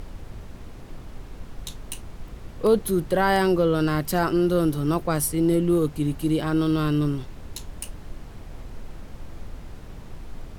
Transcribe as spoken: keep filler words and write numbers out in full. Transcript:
Otu triangulu na-acha ndụ ndụ nọkwasị n'elu okirikiri anụnụ anụnụ.